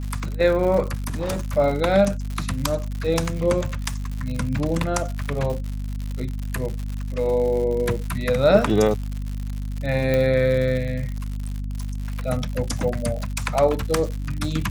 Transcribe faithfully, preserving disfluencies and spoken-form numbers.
debo de pagar si no tengo ninguna pro, pro, propiedad, propiedad. Eh, tanto como auto ni